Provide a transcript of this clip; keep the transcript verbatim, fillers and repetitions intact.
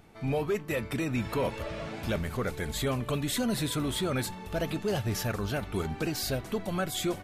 Movete a Credicop. La mejor atención, condiciones y soluciones para que puedas desarrollar tu empresa, tu comercio